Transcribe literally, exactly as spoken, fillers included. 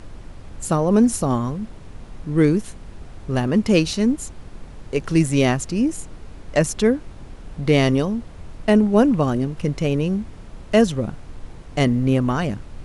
Solomon's Song, Ruth, Lamentations, Ecclesiastes, Esther, Daniel, and one volume containing Ezra and Nehemiah.